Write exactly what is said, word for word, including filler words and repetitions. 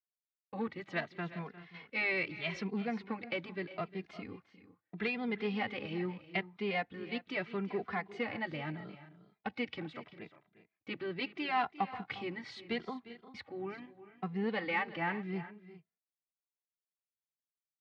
Åh, oh, det er et svært spørgsmål. Øh, ja, som udgangspunkt er de vel objektive. Problemet med det her, det er jo, at det er blevet vigtigere at få en god karakter, end at lære noget. Og det er et kæmpe stort problem. Det er blevet vigtigere at kunne kende spillet i skolen, og vide, hvad læreren gerne vil